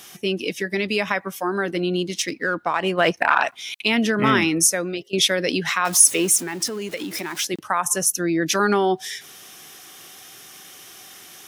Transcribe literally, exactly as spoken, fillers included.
I think if you're going to be a high performer, then you need to treat your body like that and your mm. mind. So making sure that you have space mentally that you can actually process through your journal,